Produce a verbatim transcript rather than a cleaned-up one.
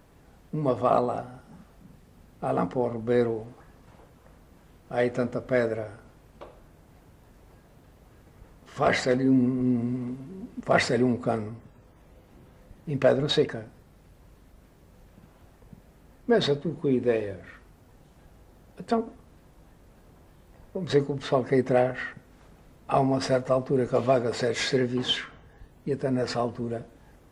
uma vala, Allan Paul Ribeiro, aí tanta pedra, faz-se ali um, faz-se ali um cano, em pedra seca. Começa tudo com ideias. Então, vamos dizer que o pessoal que aí traz, há uma certa altura que avaga certos serviços, e até nessa altura